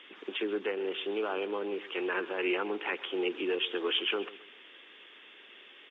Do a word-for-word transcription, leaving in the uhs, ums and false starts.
این چیز دلنشینی برای ما نیست که نظریه‌مون تکینگی داشته باشه، چون